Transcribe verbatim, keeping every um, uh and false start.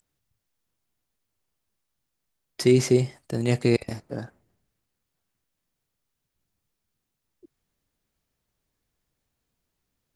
Sí, sí, tendrías que...